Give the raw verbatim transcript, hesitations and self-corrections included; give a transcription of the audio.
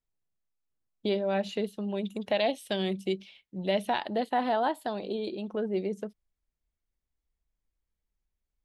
E eu acho isso muito interessante dessa, dessa relação. E, inclusive, isso